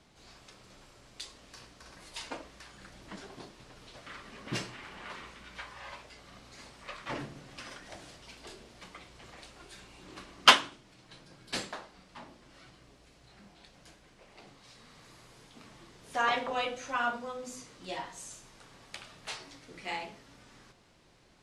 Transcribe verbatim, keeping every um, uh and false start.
Thyroid problems, yes. Okay.